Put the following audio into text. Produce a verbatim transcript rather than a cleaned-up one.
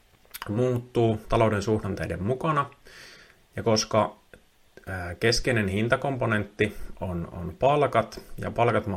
muuttuu talouden suhdanteiden mukana, ja koska keskeinen hintakomponentti on, on palkat, ja palkat